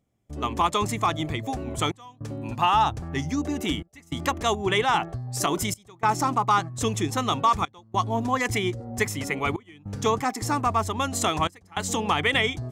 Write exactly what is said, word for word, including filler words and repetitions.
臨化妝師發現皮膚唔上妝，唔怕，嚟 U Beauty 即時急救護理啦！首次試造價三百八，送全身淋巴排毒或按摩一次，即時成為會員，仲有價值三百八十蚊上海色刷送埋俾你。